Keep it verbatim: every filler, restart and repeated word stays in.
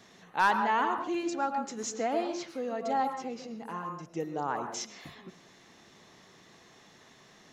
And now, please welcome to the stage for your delectation and delight,